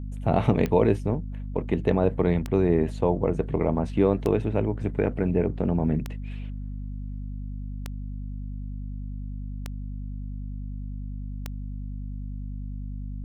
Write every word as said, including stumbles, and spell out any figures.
hasta mejores, ¿no? Porque el tema de, por ejemplo, de softwares, de programación, todo eso es algo que se puede aprender autónomamente.